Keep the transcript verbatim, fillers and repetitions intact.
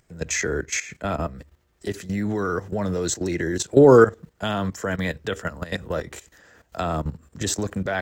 in the church, um, if you were one of those leaders, or um, framing it differently, like um, just looking back